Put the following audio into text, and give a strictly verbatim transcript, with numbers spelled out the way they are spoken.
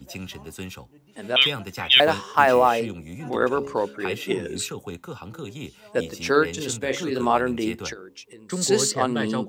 精神的遵守。这样的价值观不仅适用于运动员，还适用于社会各行各业以及人生的各个阶段。中国前外交